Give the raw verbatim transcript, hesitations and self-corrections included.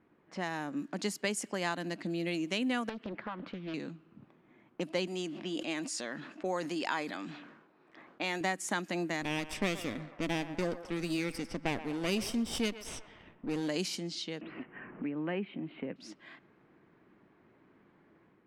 um, or just basically out in the community, they know they can come to you if they need the answer for the item. And that's something that I treasure, that I've built through the years. It's about relationships, relationships, relationships.